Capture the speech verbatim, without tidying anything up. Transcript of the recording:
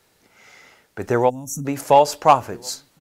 But there will also be false prophets